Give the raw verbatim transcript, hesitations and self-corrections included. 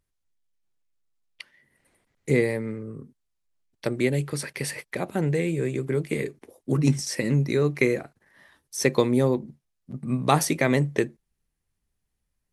Em, También hay cosas que se escapan de ello. Yo creo que un incendio que se comió básicamente